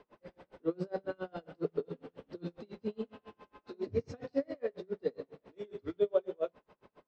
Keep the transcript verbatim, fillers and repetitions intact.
रोजाना धुलती थी, तो ये सच है या झूठ है? नहीं, धुलने वाली बात